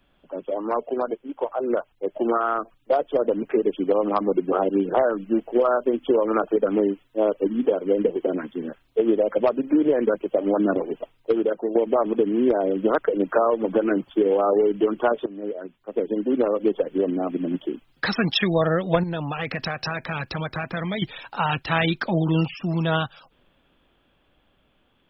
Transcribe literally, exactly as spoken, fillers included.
amma kuma da ikon Allah da kuma dacewa da muka yi da shugaban Muhammadu Buhari har yanzu kowa san cewa muna sai da mai ɗari da arba'in da hudu a Najeriya. Saboda haka ba duk duniya da ake samu wannan rahoton. Saboda kuma ba mu da niyya yanzu haka ne kawo maganan cewa wai don tashin mai a kasashen duniya ba zai shafi wannan abu da muke. Kasancewar wannan ma'aikata taka ta matatar mai ta yi ƙaurin suna